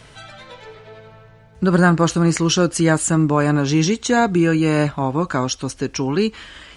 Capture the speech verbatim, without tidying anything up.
Dobar dan, poštovani slušalci, ja sam Bojana Žižića. Bio je ovo, kao što ste čuli,